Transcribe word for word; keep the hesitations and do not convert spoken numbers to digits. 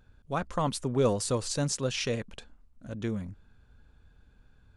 Why prompts the will so senseless-shaped a doing?